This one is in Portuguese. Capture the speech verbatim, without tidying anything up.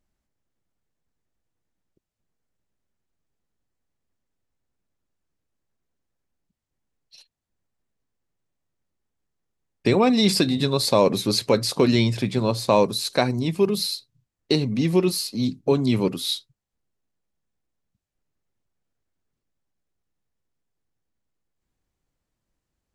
Tem uma lista de dinossauros. Você pode escolher entre dinossauros carnívoros, herbívoros e onívoros.